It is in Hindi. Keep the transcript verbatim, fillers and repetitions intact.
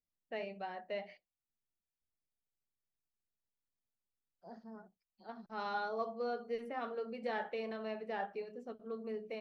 सही बात है। हाँ हाँ, अब अब जैसे हम लोग भी जाते हैं ना, मैं भी जाती हूँ तो सब लोग मिलते